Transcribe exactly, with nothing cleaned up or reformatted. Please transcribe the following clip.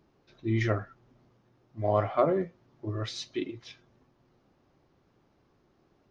Leisure, more hurry, worse speed.